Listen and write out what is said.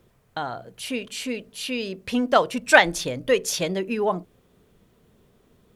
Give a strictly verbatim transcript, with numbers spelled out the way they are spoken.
呃去去去拼斗去赚钱，对钱的欲望